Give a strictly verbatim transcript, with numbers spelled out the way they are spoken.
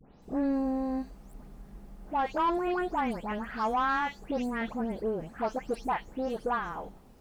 อืมพลอยก็ไม่มั่นใจเหมือนกันนะคะว่าทีมงานคนอื่นๆเขาจะคิดแบบพี่หรือเปล่า